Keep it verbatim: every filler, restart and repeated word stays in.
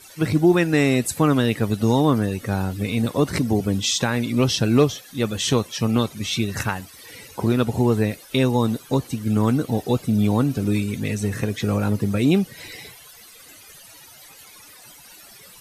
וחיבור בין צפון אמריקה ודרום אמריקה, והנה עוד חיבור בין שתיים, אם לא שלוש יבשות שונות בשיר אחד. קוראים לבחור הזה אירון אוטיגנון, או אוטיניון, תלוי מאיזה חלק של העולם אתם באים.